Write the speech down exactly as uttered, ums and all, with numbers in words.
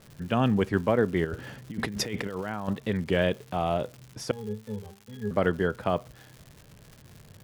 done with your butterbeer, you can take it around and get uh, soda filled up in your butterbeer cup